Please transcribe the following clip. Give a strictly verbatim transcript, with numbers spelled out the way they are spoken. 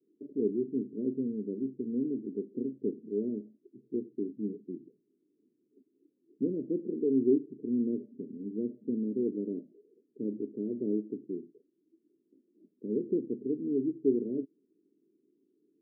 Обычно граждане зависи не могу да трпят власт и свещения суд. Nema potrebe ni za iskrenim akcijama, ni za akcijama reda rad, kao blokada autoputa. Daleko je potrebnije više uraditi